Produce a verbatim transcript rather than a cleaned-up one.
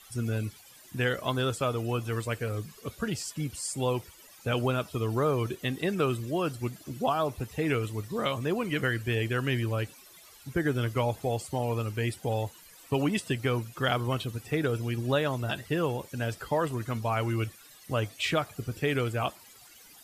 and then there on the other side of the woods there was like a, a pretty steep slope that went up to the road, and in those woods would wild potatoes would grow, and they wouldn't get very big. They're maybe like bigger than a golf ball, smaller than a baseball. But we used to go grab a bunch of potatoes and we'd lay on that hill, and as cars would come by, we would like chuck the potatoes out